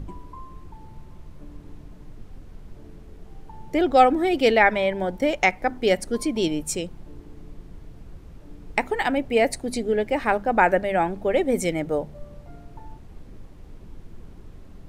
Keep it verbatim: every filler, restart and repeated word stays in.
তেল গরম হয়ে গেলে আমি এর মধ্যে এক কাপ পেঁয়াজ কুচি দিয়ে দিচ্ছি। এখন আমি পেঁয়াজ কুচিগুলোকে হালকা বাদামি রং করে ভেজে নেব।